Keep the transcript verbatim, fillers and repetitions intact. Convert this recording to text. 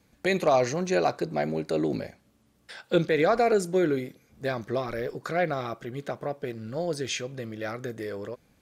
pentru a ajunge la cât mai multă lume. În perioada războiului de amploare, Ucraina a primit aproape nouăzeci și opt de miliarde de euro